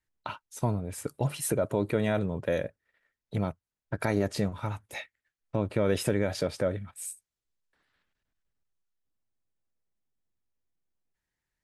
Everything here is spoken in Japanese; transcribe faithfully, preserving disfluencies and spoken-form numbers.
あ、そうなんです。オフィスが東京にあるので、今、高い家賃を払って、東京で一人暮らしをしております。